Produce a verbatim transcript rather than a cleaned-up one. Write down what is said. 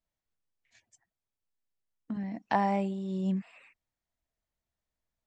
É, aí